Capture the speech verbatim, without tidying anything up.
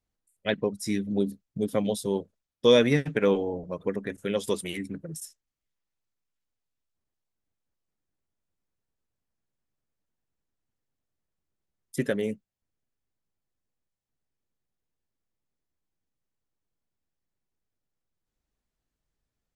El pop sí es muy, muy famoso todavía, pero me acuerdo que fue en los dos mil me parece. Sí, también.